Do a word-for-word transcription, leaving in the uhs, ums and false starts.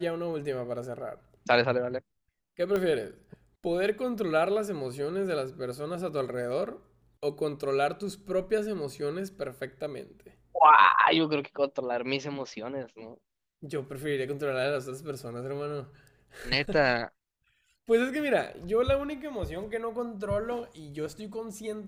Ya una última para cerrar. Sale, sale, vale. ¿Qué prefieres? ¿Poder controlar las emociones de las personas a tu alrededor o controlar tus propias emociones perfectamente? ¡Guau! Yo creo que controlar mis emociones, ¿no? Yo preferiría controlar a las otras personas, hermano. Neta. Pues es que mira, yo la única emoción que no controlo y yo estoy consciente